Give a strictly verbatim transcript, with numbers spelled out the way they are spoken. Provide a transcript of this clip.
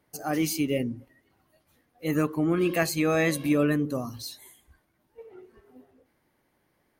ari ziren, edo komunikazio ez-biolentoaz.